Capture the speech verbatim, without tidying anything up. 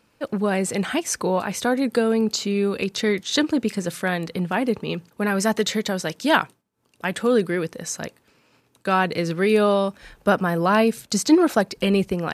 was in high school, I started going to a church simply because a friend invited me. When I was at the church, I was like, yeah, I totally agree with this. Like, God is real, but my life just didn't reflect anything like